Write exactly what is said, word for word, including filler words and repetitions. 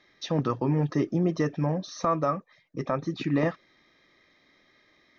De remonter immédiatement, Saint-Dain est un titulaire